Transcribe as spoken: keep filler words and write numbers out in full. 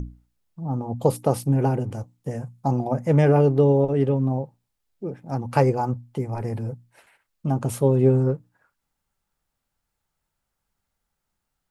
あの、コスタスメラルダって、あの、エメラルド色の、うあの、海岸って言われる、なんかそういう、